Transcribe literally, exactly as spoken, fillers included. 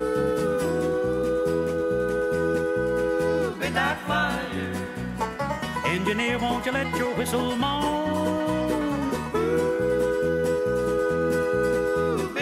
Midnight fire. Engineer, won't you let your whistle moan?